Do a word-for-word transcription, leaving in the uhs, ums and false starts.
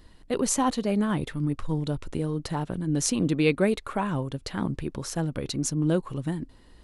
It was Saturday night when we pulled up at the old tavern, and there seemed to be a great crowd of town people celebrating some local event.